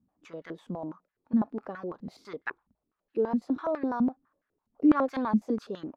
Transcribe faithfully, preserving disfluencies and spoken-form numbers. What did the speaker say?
觉得说那不干我的事吧。有的时候呢，遇到这样的事情，